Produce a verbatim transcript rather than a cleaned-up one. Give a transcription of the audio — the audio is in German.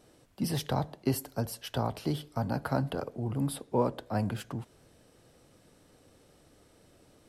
Diese Stadt ist als staatlich anerkannter Erholungsort eingestuft.